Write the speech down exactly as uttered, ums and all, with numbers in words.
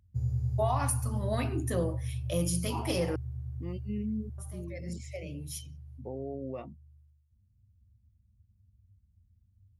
Gosto muito, é de tempero, Hum, os temperos diferentes. boa.